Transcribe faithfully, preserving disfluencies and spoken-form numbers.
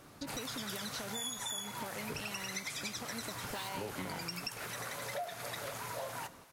Education of young children is so important, and importance of play and